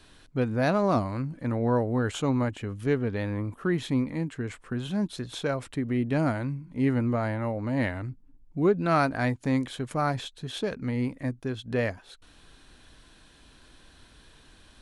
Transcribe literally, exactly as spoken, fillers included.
But that alone, in a world where so much of vivid and increasing interest presents itself to be done, even by an old man, would not, I think, suffice to set me at this desk.